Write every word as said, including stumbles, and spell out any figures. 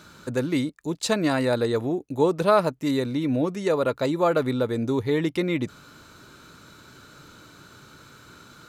ದಲ್ಲಿ ಉಚ್ಛ ನ್ಯಾಯಾಲಯವು ಗೋಧ್ರಾ ಹತ್ಯೆಯಲ್ಲಿ ಮೋದಿಯವರ ಕೈವಾಡವಿಲ್ಲವೆಂದು ಹೇಳಿಕೆ ನೀಡಿತು.